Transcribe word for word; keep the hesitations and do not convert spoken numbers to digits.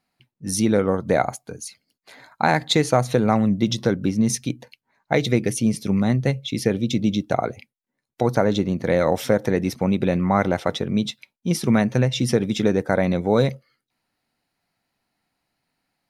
zilelor de astăzi. Ai acces astfel la un Digital Business Kit. Aici vei găsi instrumente și servicii digitale. Poți alege dintre ofertele disponibile în marile afaceri mici, instrumentele și serviciile de care ai nevoie